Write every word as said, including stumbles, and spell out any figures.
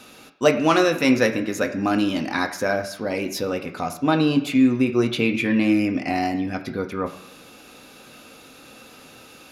Like, one of the things I think is, like, money and access, right? So, like, it costs money to legally change your name, and you have to go through a